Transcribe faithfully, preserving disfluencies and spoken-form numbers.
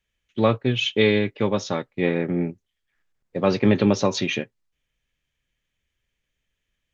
Placas é kielbasa, que é, é basicamente uma salsicha.